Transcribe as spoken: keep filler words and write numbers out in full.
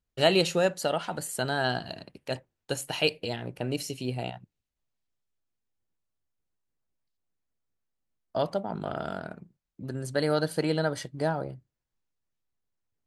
غالية شوية بصراحة، بس أنا كانت تستحق يعني، كان نفسي فيها يعني. اه طبعا، ما بالنسبة لي هو ده الفريق اللي أنا بشجعه يعني.